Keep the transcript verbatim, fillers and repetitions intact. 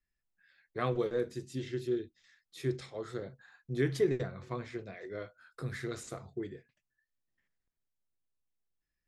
然后我再及及时去去逃出来。你觉得这两个方式哪个更适合散户一点？